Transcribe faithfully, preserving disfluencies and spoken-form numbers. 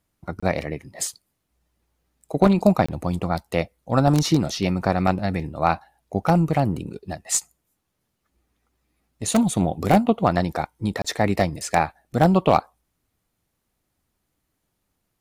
額が得られるんです。ここに今回のポイントがあって、オロナミン C の シーエム から学べるのは五感ブランディングなんです。で、そもそもブランドとは何かに立ち返りたいんですが、ブランドとは